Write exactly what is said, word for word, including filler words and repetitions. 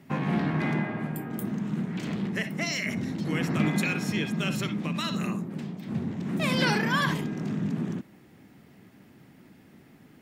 ¡Jeje! Cuesta luchar si estás empapado. ¡El horror!